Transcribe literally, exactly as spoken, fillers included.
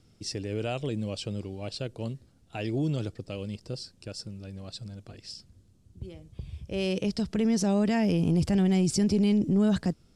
y celebrar la innovación uruguaya con algunos de los protagonistas que hacen la innovación en el país. Bien, eh, estos premios ahora, eh, en esta novena edición, tienen nuevas categorías.